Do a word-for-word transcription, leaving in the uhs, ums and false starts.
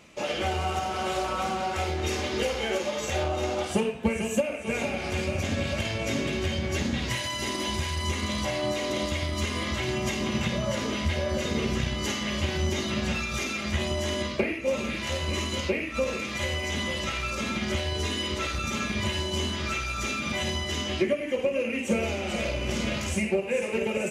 Llegó mi compadre Richard, Simonero de Corazón.